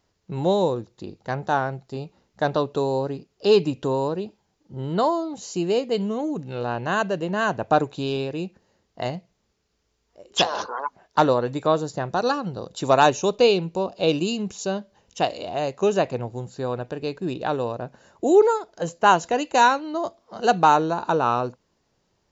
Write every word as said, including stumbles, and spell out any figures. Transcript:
molti cantanti, cantautori, editori, non si vede nulla, nada de nada, parrucchieri, eh? Cioè, allora di cosa stiamo parlando? Ci vorrà il suo tempo, è l'I N P S, cioè eh, cos'è che non funziona? Perché qui, allora, uno sta scaricando la balla all'altro.